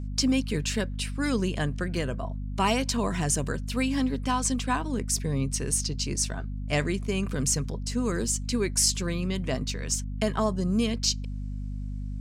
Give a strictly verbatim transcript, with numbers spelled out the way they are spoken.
to make your trip truly unforgettable. Viator has over three hundred thousand travel experiences to choose from. Everything from simple tours to extreme adventures, and all the niche